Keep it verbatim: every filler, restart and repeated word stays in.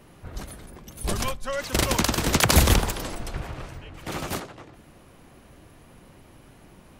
Remote turret deployed.